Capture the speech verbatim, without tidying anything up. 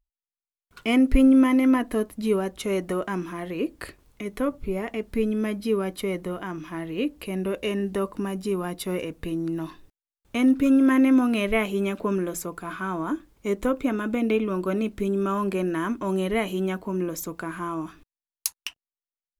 En piny mane ma thoth ji wacho e dho Amharic? Ethiopia e piny ma ji wacho e dho Amharic kendo en dhok ma ji wacho e pinyno. En piny mane mong'ere ahinya kuom loso kahawa? Ethiopia ma bende iluongo ni piny maonge nam ong'ere ahinya kuom loso kahawa.